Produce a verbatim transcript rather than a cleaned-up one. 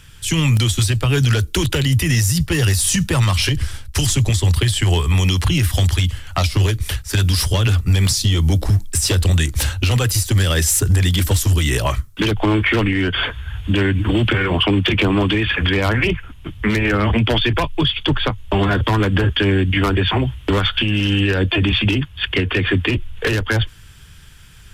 de se séparer de la totalité des hyper et supermarchés pour se concentrer sur Monoprix et Franprix. À Choré, c'est la douche froide, même si beaucoup s'y attendaient. Jean-Baptiste Mérès, délégué Force ouvrière. La conjoncture du, de, du groupe, on s'en doutait qu'à un moment donné, ça devait arriver. Mais euh, on ne pensait pas aussitôt que ça. On attend la date euh, du vingt décembre, de voir ce qui a été décidé, ce qui a été accepté. Et après,